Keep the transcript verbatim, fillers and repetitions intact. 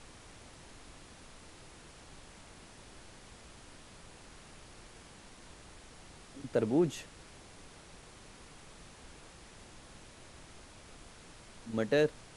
तरबूज, मटर,